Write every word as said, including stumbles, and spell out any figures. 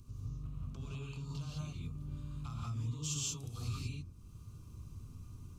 Por el contrario, a menudo somos heridos